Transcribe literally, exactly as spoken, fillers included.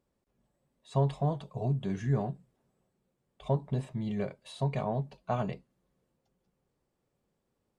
cent trente route de Juan, trente-neuf mille cent quarante Arlay